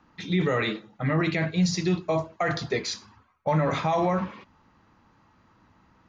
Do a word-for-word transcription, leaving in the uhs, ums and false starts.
Library, American Institute of Architects, honor Howard